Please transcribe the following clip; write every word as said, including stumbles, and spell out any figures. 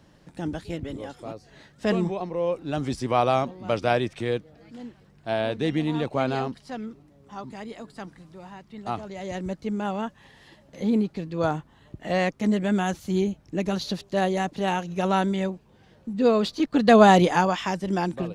کەم بەخێر بێن یاخوا فەرموو. بۆ ئەمڕۆ لەم فیستیڤاڵە بەشداریت کرد دەیبینین لێکوانە کچەم هاوکاری ئەو کچەم کردووە هاتوین لەگەڵ یارمەتی ماوە هینی کردووە کەنر بە ماسی لەگەڵ شفتە یا پراغی گەڵامێ و دۆشتی کوردەواری ئاوە حازرمان کرد